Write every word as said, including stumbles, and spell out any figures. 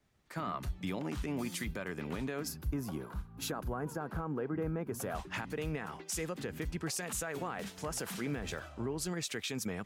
Com. The only thing we treat better than windows is you. Shop Blinds dot com Labor Day Mega Sale happening now. Save up to fifty percent site-wide, plus a free measure. Rules and restrictions may apply.